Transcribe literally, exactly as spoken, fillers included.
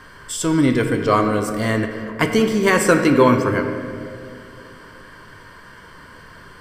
So many different genres, and I think he has something going for him.